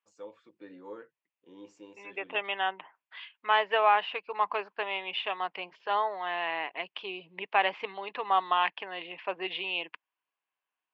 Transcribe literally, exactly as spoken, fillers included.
Ação superior em ciência Em jurídica. determinada mas eu acho que uma coisa que também me chama atenção, eh, é que me parece muito uma máquina de fazer dinheiro.